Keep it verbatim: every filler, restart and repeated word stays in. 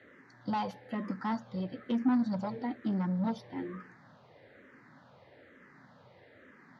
La Stratocaster es más redonda en la Mustang.